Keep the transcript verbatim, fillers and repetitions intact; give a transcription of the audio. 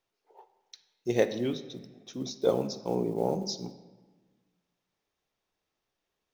He had used the two stones only once.